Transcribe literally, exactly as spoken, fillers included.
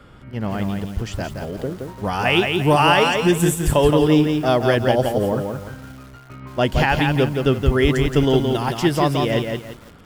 You know, I need to push that boulder. Right? Right? This is totally uh, Red Ball four. Like having the, the bridge with the little notches on the edge.